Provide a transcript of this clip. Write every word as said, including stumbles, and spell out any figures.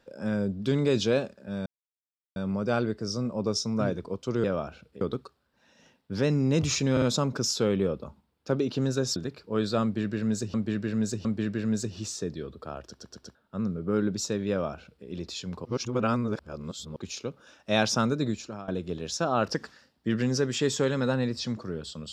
Ee, dün gece e, model bir kızın odasındaydık. Oturuyor var diyorduk. Ve ne düşünüyorsam kız söylüyordu. Tabii ikimiz de sildik. O yüzden birbirimizi birbirimizi birbirimizi hissediyorduk artık. Tık tık tık. Anladın mı? Böyle bir seviye var. İletişim konuştu. Anladık. Güçlü. Eğer sende de güçlü hale gelirse artık birbirinize bir şey söylemeden iletişim kuruyorsunuz.